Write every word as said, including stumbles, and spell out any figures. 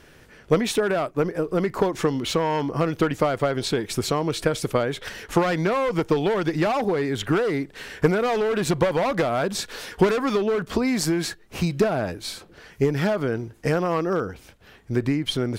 Let me start out. Let me, let me quote from Psalm one thirty-five, five and six. The psalmist testifies, "For I know that the Lord, that Yahweh is great, and that our Lord is above all gods. Whatever the Lord pleases, he does, in heaven and on earth, in the deeps and in the